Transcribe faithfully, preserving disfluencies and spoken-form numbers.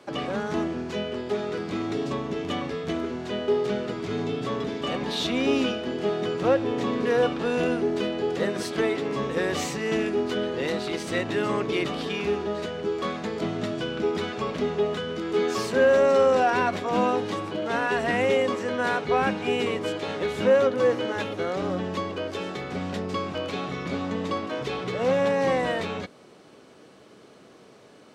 And she buttoned her boots and straightened her suit, and she said, don't get cute. So I forced my hands in my pockets and filled with my thumbs, and